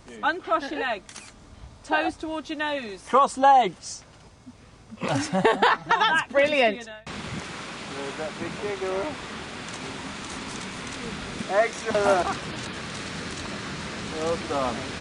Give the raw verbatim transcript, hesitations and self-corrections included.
Uncross your legs. Toes towards your nose. Cross legs. That's brilliant. There's that big giggle. Excellent. Well done.